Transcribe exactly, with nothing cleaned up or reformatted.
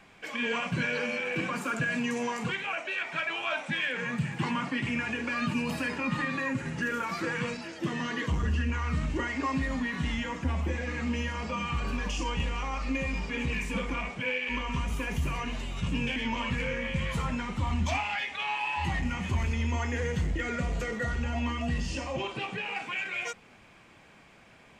You are paid, faster than you are. We gotta be a kind of whole team. Mama fit in the Benz, no cycle for them. Drill a paid, mama the original. Right now me will be your copy. Me a God, make sure you have milk, finish your copy. Mama said son, need money. Son a come to get no funny money. You love the girl, the mommy show.